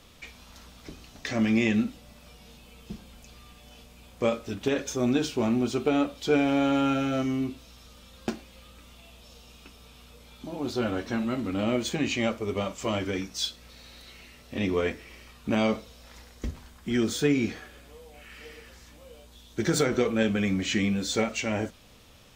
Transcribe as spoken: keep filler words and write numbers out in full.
coming in, but the depth on this one was about um, what was that? I can't remember now. I was finishing up with about five eighths. Anyway, now you'll see, because I've got no milling machine as such, I have